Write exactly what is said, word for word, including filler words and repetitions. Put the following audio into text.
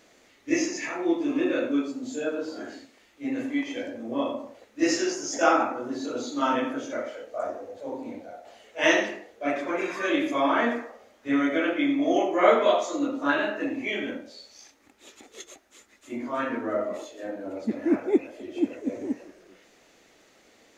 This is how we'll deliver goods and services in the future in the world. This is the start of this sort of smart infrastructure play that we're talking about. And by twenty thirty-five, there are going to be more robots on the planet than humans. Be kind to robots. You never know what's going to happen in the future. Okay?